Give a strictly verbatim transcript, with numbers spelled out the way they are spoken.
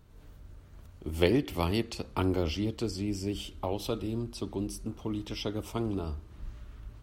Weltweit engagierte sie sich außerdem zugunsten politischer Gefangener.